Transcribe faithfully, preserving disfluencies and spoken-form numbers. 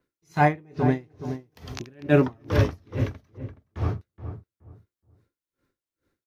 Side में तुम्हें तुम्हें ग्राइंडर मारना है।